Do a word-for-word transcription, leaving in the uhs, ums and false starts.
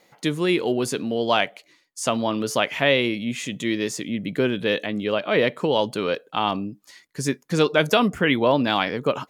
actively, or was it more like someone was like, hey, you should do this, you'd be good at it, and you're like, oh yeah, cool, I'll do it? Um, because it because they've done pretty well now. Like they've got